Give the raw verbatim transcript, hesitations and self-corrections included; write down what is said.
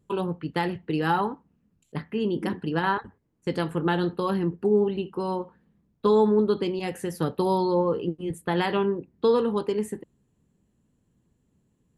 los hospitales privados, las clínicas privadas, se transformaron todas en público, todo el mundo tenía acceso a todo, instalaron, todos los hoteles se